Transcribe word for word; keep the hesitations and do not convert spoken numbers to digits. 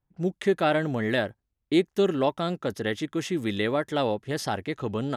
मुख्य कारण म्हणल्यार, एक तर लोकांक कचऱ्याची कशी विल्हेवाट लावप हें सारकें खबर ना.